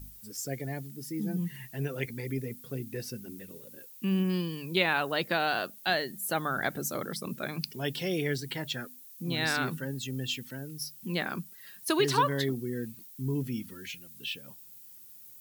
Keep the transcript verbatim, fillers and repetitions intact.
the second half of the season, mm-hmm. and that like maybe they played this in the middle of it. Mm, yeah, like a a summer episode or something. Like, hey, here's a catch up. You yeah, see your friends, you miss your friends. Yeah. So we here's talked a very weird movie version of the show.